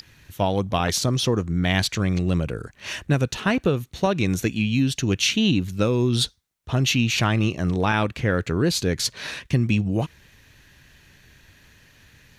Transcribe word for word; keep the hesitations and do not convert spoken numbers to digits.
followed by some sort of mastering limiter. Now, the type of plugins that you use to achieve those punchy, shiny, and loud characteristics can be